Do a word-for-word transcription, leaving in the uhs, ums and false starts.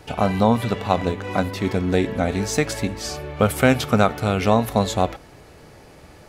unknown to the public until the late nineteen sixties, when French conductor Jean-François